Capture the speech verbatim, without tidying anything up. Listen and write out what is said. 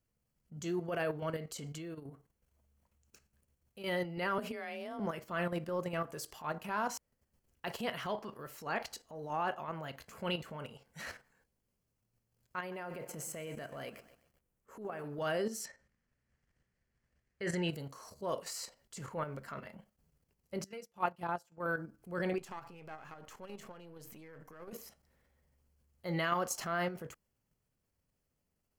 do what I wanted to do. And now here I am, like finally building out this podcast. I can't help but reflect a lot on like twenty twenty. I now get to say that like who I was isn't even close to who I'm becoming. In today's podcast, we're we're going to be talking about how twenty twenty was the year of growth, and now it's time for